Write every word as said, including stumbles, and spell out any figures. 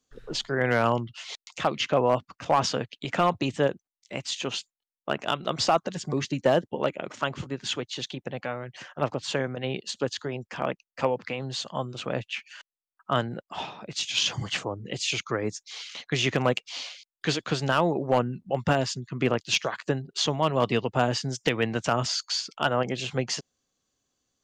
screwing around, couch co-op, classic. You can't beat it. It's just like I'm. I'm sad that it's mostly dead, but like thankfully the Switch is keeping it going, and I've got so many split screen co- co-op games on the Switch, and oh, it's just so much fun. It's just great because you can like. Because because now one one person can be like distracting someone while the other person's doing the tasks, and I think it just makes it